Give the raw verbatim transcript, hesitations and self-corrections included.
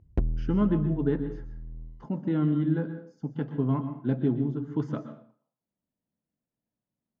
Chemin des Bourdettes, trente et un mille cent quatre-vingts La Pérouse-Fossat